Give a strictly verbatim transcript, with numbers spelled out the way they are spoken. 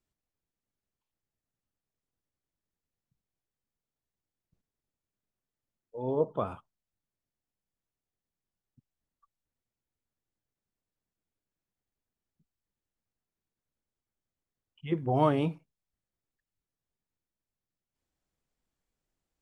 Opa, que bom, hein?